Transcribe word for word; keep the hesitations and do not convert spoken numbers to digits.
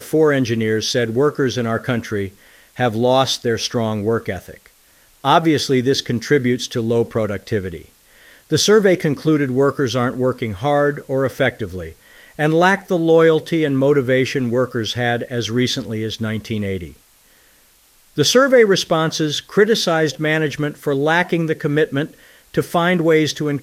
four engineers said workers in our country have lost their strong work ethic. Obviously, this contributes to low productivity. The survey concluded workers aren't working hard or effectively and lack the loyalty and motivation workers had as recently as nineteen eighty. The survey responses criticized management for lacking the commitment to find ways to